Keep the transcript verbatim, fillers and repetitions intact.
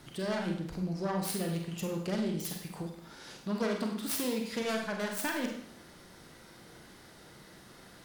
et de promouvoir aussi l'agriculture locale et les circuits courts. Donc voilà, donc tout s'est créé à travers ça. Et